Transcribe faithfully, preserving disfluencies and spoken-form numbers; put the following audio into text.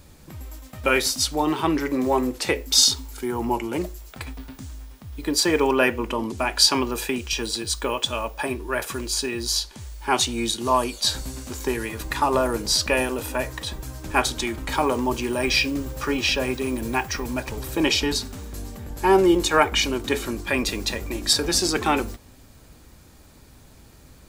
Boasts one hundred and one tips for your modelling. You can see it all labelled on the back. Some of the features it's got are paint references, how to use light, the theory of colour and scale effect, how to do colour modulation, pre-shading and natural metal finishes, and the interaction of different painting techniques. So this is a kind of